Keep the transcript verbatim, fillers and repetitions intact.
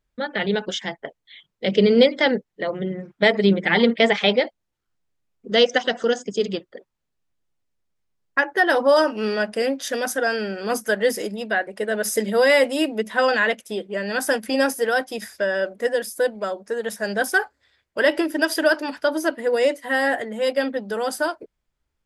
ما تعليمك وشهادتك. لكن ان انت م- لو من بدري متعلم كذا حاجة، ده يفتح لك فرص كتير جدا. حتى لو هو ما كانتش مثلا مصدر رزق ليه بعد كده، بس الهواية دي بتهون عليه كتير. يعني مثلا في ناس دلوقتي في بتدرس طب أو بتدرس هندسة، ولكن في نفس الوقت محتفظة بهوايتها اللي هي جنب الدراسة،